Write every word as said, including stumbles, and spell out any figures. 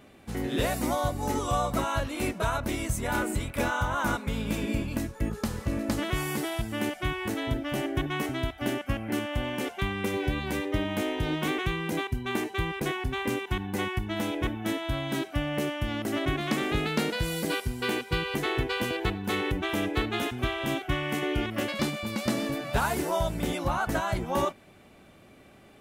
לב הומורו בלי בביס יזיקמי дай ho mila, дай ho